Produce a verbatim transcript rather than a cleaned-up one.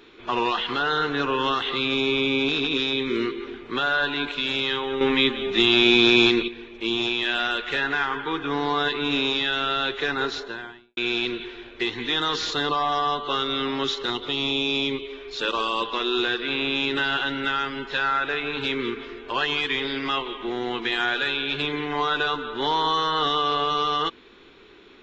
الرحمن الرحيم مالك يوم الدين إياك نعبد وإياك نستعين اهدنا الصراط المستقيم صراط الذين أنعمت عليهم غير المغضوب عليهم ولا الضالين.